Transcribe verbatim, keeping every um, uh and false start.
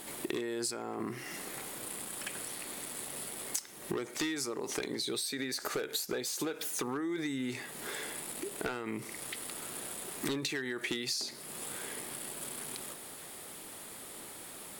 is um, with these little things. You'll see these clips. They slip through the um, interior piece,